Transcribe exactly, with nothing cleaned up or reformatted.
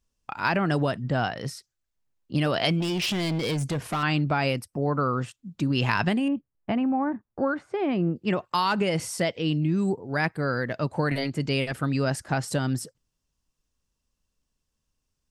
I don't know what does. You know, a nation is defined by its borders. Do we have any anymore? We're seeing, you know, August set a new record according to data from U S Customs.